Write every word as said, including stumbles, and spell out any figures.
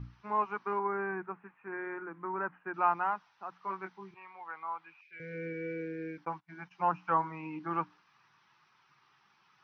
może były dosyć, był lepszy dla nas, aczkolwiek później mówię, no gdzieś yy, tą fizycznością i dużo